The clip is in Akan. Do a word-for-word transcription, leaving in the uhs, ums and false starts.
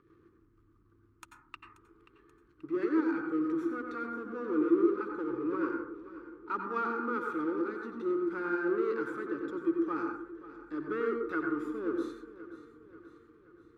Biaya akwantufu atakobɔ wɔnani akɔhoma aboa ama aflawo agidin paa ne afagya tobi pa ɛbɛn Table Falls